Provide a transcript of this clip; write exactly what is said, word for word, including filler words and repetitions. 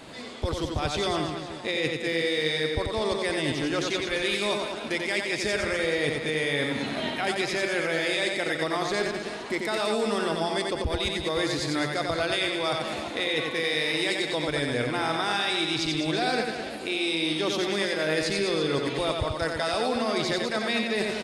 por su pasión, este, por todo lo que han hecho. Yo siempre digo de que hay que ser, este, hay que ser, hay que reconocer que cada uno en los momentos políticos a veces se nos escapa la lengua, este, y hay que comprender, nada más, y disimular, y yo soy muy agradecido de lo que pueda aportar cada uno, y seguramente